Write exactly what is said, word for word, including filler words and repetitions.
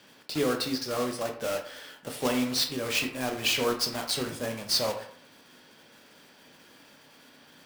T O Ortiz because I always liked the the flames, you know, shooting out of his shorts and that sort of thing. And so